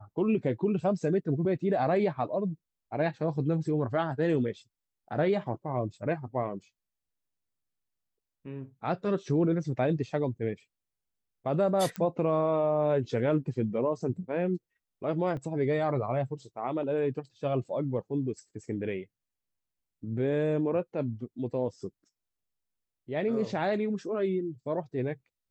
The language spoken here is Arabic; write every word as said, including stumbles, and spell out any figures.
كل كان كل خمسة متر بكون بقى تقيله اريح على الارض، اريح شويه اخد نفسي، اقوم رافعها تاني وماشي، اريح وارفعها وامشي، اريح وارفعها وامشي. مم. قعدت ثلاث شهور لسه ما اتعلمتش حاجه وقمت ماشي. بعدها بقى بفتره انشغلت في الدراسه، انت فاهم. لغايه ما واحد صاحبي جاي يعرض عليا فرصه عمل، قال لي تروح تشتغل في اكبر فندق في اسكندريه بمرتب متوسط، يعني مش اه. عالي ومش قليل. فرحت هناك